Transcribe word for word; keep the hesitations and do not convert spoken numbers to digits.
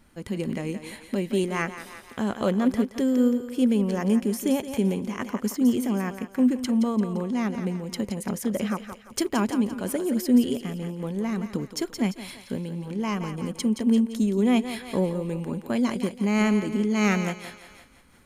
ở thời điểm đấy. Bởi vì là uh, ở năm thứ tư khi mình là nghiên cứu sinh ấy, thì mình đã có cái suy nghĩ rằng là cái công việc trong mơ mình muốn làm là mình muốn trở thành giáo sư đại học. Trước đó thì mình có rất nhiều suy nghĩ à mình muốn làm ở tổ chức này, rồi mình muốn làm ở những cái trung tâm nghiên cứu này, ồ mình muốn quay lại Việt Nam để đi làm này.